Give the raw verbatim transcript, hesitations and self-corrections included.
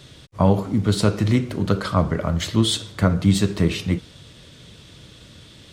Auch über Satellit oder Kabelanschluss kann diese Technik